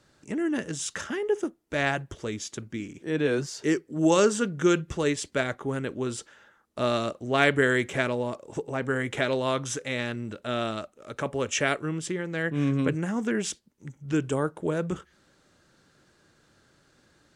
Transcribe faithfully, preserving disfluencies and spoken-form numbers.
Internet is kind of a bad place to be. It is. It was a good place back when it was uh, library catalog, library catalogs and uh, a couple of chat rooms here and there. Mm-hmm. But now there's the dark web.